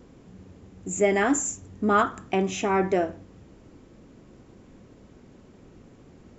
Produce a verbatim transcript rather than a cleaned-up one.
Zenas, Marc and Sharde